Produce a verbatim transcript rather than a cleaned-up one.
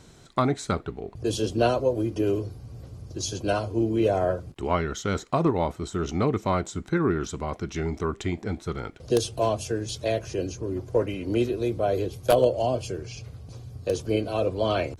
Unacceptable. This is not what we do. This is not who we are. Dwyer says other officers notified superiors about the June thirteenth incident. This officer's actions were reported immediately by his fellow officers as being out of line.